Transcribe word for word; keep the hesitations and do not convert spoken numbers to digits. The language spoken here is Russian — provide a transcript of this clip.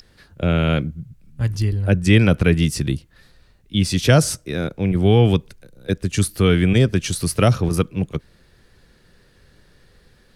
э, отдельно. отдельно от родителей. И сейчас э, у него вот это чувство вины, это чувство страха, ну, как